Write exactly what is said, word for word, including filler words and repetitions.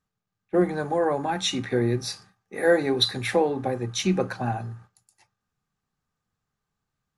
During the Muromachi periods, the area was controlled by the Chiba clan.